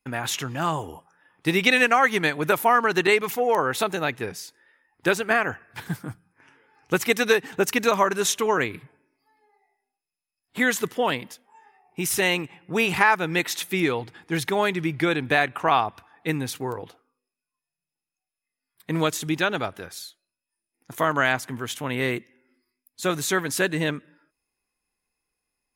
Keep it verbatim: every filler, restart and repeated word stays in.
The master, no. Did he get in an argument with the farmer the day before or something like this? Doesn't matter. let's get to the let's get to the heart of the story. Here's the point. He's saying we have a mixed field. There's going to be good and bad crop in this world. And what's to be done about this? The farmer asked in verse twenty-eight. So the servant said to him,